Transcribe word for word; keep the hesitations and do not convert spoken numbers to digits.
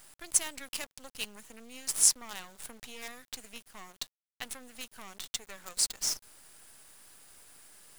Prince Andrew kept looking with an amused smile from Pierre to the Vicomte, and from the Vicomte to their hostess.